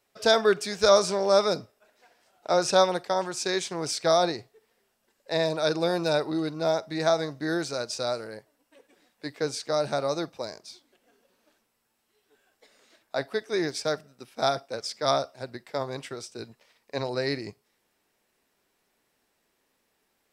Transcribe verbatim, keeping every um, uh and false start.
September two thousand eleven, I was having a conversation with Scotty, and I learned that we would not be having beers that Saturday because Scott had other plans. I quickly accepted the fact that Scott had become interested in a lady.